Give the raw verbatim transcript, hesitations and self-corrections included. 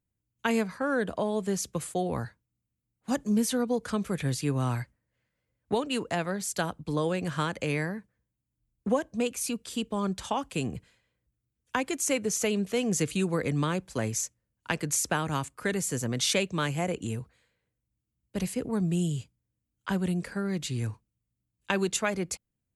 I have heard all this before. What miserable comforters you are. Won't you ever stop blowing hot air? What makes you keep on talking? I could say the same things if you were in my place. I could spout off criticism and shake my head at you. But if it were me, I would encourage you. I would try to t-